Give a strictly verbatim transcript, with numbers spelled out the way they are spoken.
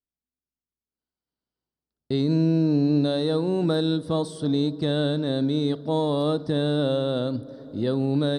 إن يوم الفصل كان ميقاتا يوم